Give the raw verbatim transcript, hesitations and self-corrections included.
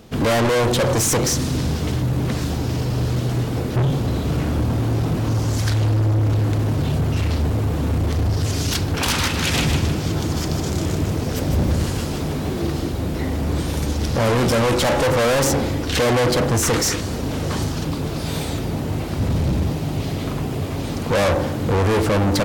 Daniel chapter six. I'll read the whole chapter for us. Daniel chapter six. Well, we'll read from chapter